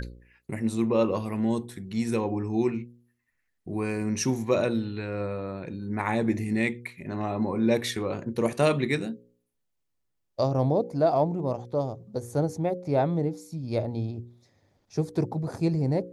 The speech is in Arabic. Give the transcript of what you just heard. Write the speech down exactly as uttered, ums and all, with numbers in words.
نروح نزور بقى الأهرامات في الجيزة وأبو الهول، ونشوف بقى ال- المعابد هناك. أنا ما ما أقولكش بقى، أنت رحتها قبل كده؟ اهرامات لا عمري ما رحتها، بس انا سمعت يا عم نفسي يعني. شفت ركوب الخيل هناك.